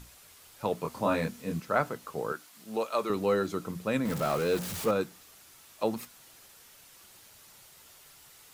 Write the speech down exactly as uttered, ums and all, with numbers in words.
help a client in traffic court. Lo- other lawyers are complaining about it, but